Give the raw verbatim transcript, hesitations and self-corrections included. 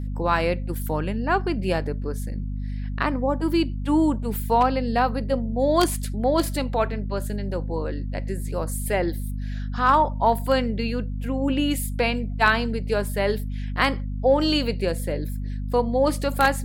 required to fall in love with the other person? And what do we do to fall in love with the most, most important person in the world? That is yourself. How often do you truly spend time with yourself and only with yourself? For most of us,